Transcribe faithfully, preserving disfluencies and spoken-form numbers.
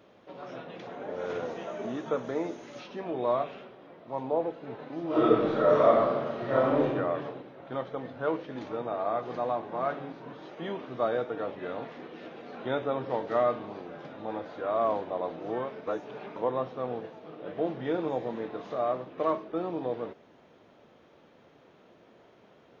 É, e também estimular uma nova cultura do Ceará de água. Que nós estamos reutilizando a água da lavagem dos filtros da ETA Gavião, que antes eram jogados no manancial, na lagoa. Agora nós estamos bombeando novamente essa água, tratando novamente.